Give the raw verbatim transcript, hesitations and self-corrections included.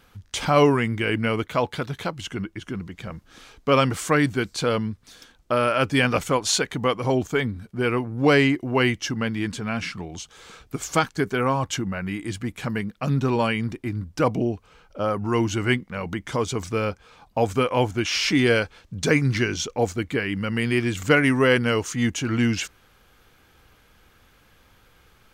towering game now the Calcutta Cup is going to, is going to become. But I'm afraid that um, uh, at the end I felt sick about the whole thing. There are way, way too many internationals. The fact that there are too many is becoming underlined in double uh, rows of ink now because of the of the of the sheer dangers of the game. I mean, it is very rare now for you to lose